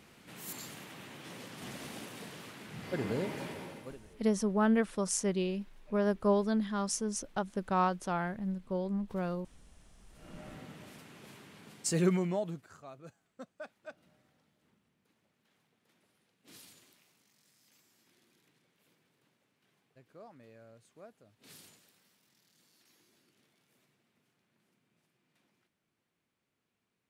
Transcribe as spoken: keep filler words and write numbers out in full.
It is a wonderful city where the golden houses of the gods are in the golden grove. C'est le moment de crabe. D'accord, mais euh, soit.